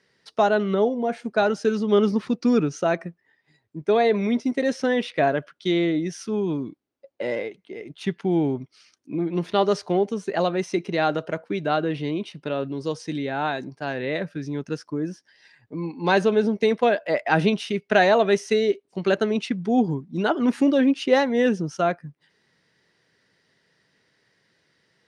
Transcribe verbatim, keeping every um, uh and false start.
para não machucar os seres humanos no futuro, saca? Então é muito interessante, cara, porque isso é é tipo, no no final das contas, ela vai ser criada pra cuidar da gente, pra nos auxiliar em tarefas, em outras coisas, m mas ao mesmo tempo, eh, a gente pra ela vai ser completamente burro, e na no fundo a gente é mesmo, saca?